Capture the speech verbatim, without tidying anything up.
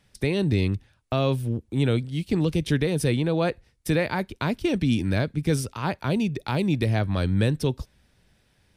understanding of, you know, you can look at your day and say, you know what, today I, I can't be eating that because I, I need I need to have my mental